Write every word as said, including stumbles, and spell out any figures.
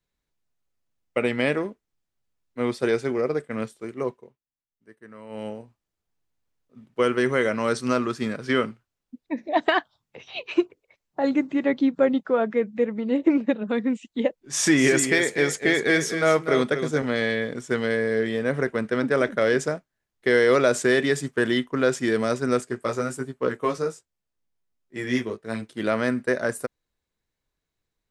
Primero, me gustaría asegurar de que no estoy loco, de que no vuelve y juega, no es una alucinación. Alguien tiene aquí pánico a que termine encerrado en un psiquiatra. Sí, es Sí, es que, que, es es que que es es una una pregunta que se pregunta. me, se me viene frecuentemente a la cabeza, que veo las series y películas y demás en las que pasan este tipo de cosas, y digo tranquilamente a esta